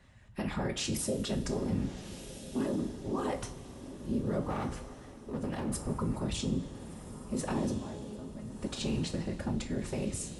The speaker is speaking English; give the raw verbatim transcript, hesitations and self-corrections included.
At heart, she's so gentle and... Why, what? He broke off with an unspoken question, his eyes widely open at the change that had come to her face.